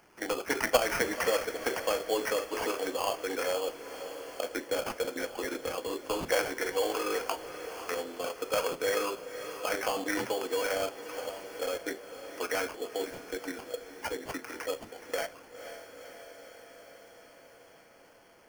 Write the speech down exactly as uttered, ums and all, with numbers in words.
you know, the fifty-five Chevy truck and the fifty-five Ford truck was certainly the hot thing to have. I think that's going to be upgraded now. Those, those guys are getting older, and uh, but that was their icon vehicle to go have. Uh, and I think for guys in the forties and fifties, that Chevy T pretty comfortable.